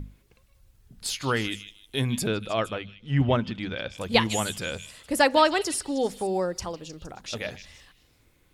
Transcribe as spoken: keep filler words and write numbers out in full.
straight into art, like you wanted to do this, like yes. you wanted to. Because I well, I went to school for television production. Okay.